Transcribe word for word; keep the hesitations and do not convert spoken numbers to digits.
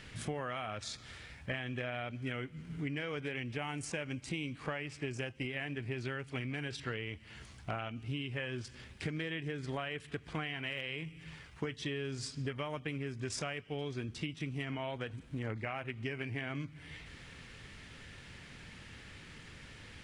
for us. And, uh, you know, we know that in John seventeen, Christ is at the end of his earthly ministry. Um, he has committed his life to plan A, which is developing his disciples and teaching him all that, you know, God had given him.